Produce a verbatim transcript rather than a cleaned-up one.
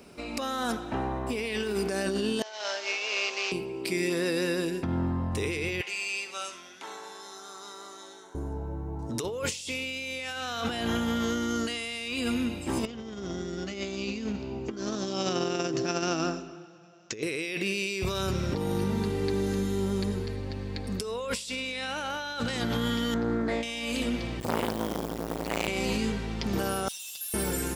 എഴുതല്ല എനിക്ക് തേടി വന്നു ദോഷിയാമെന്നെയും എന്നെയും നാഥ തേടി വന്നു ദോഷിയാമെന്നെയും എന്നെയും നാഥ